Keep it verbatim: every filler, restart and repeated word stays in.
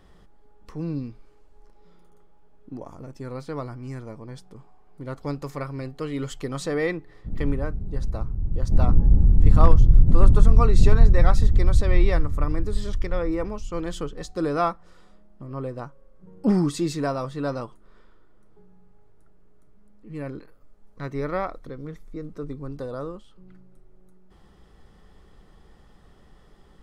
¡Pum! Buah, la tierra se va a la mierda con esto. Mirad cuántos fragmentos y los que no se ven. Que mirad, ya está, ya está. Fijaos, todo esto son colisiones de gases que no se veían. Los fragmentos esos que no veíamos son esos. Esto le da. No, no le da. Uh, sí, sí le ha dado, sí le ha dado. Mirad, la tierra, tres mil ciento cincuenta grados.